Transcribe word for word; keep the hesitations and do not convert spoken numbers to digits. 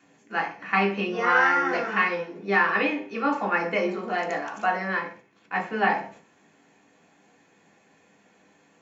like high paying one that kind ya I mean even for my dad is also like that lah but then like I feel like